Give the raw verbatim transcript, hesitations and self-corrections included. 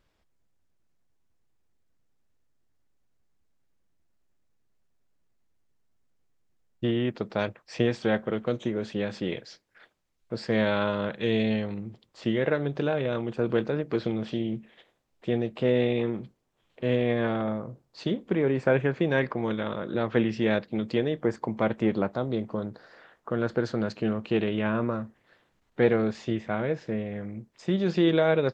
Sí, total. Sí, estoy de acuerdo contigo, sí, así es. O sea, em, sigue realmente la vida da muchas vueltas y pues uno sí tiene que, eh, ah, sí, priorizarse al final como la, la felicidad que uno tiene y pues compartirla también con, con las personas que uno quiere y ama. Pero sí, ¿sabes? Em, sí, yo sí, la verdad